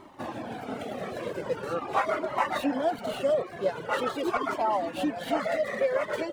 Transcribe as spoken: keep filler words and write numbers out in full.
She loves to show. Yeah, she's just, she, she's just very